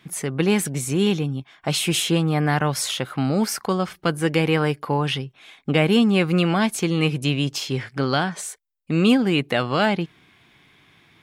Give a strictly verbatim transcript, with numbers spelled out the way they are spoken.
Блеск зелени, ощущение наросших мускулов под загорелой кожей, горение внимательных девичьих глаз, милые товарищи.